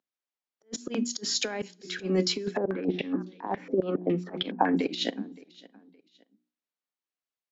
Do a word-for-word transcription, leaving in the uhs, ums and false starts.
This leads to strife between the two foundations, as seen in second foundation.